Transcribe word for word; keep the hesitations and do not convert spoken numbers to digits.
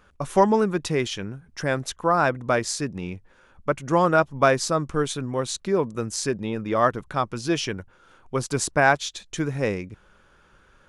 A formal invitation, transcribed by Sidney, but drawn up by some person more skilled than Sidney in the art of composition, was dispatched to The Hague.